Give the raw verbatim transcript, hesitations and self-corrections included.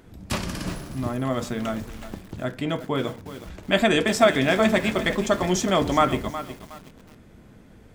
No, ahí no me va a salir nadie. Y aquí no puedo. Mira, gente, yo pensaba que venía algo desde aquí porque he escuchado como un semiautomático.